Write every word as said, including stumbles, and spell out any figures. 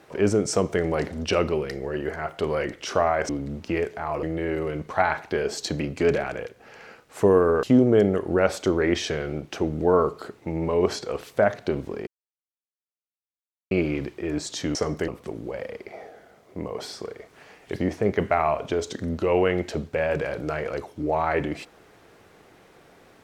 isn't something like juggling where you have to like try to get out new and practice to be good at it. For human restoration to work most effectively, need is to something of the way, mostly. If you think about just going to bed at night, like why do